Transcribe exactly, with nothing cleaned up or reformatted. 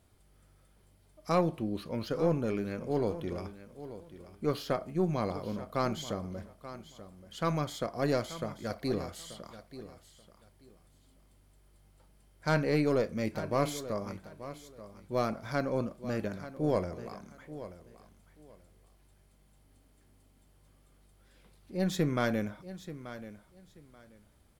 Autuus on se onnellinen olotila, jossa Jumala on kanssamme, samassa ajassa ja tilassa. Hän ei ole meitä vastaan, vaan hän on meidän puolellamme. Ensimmäinen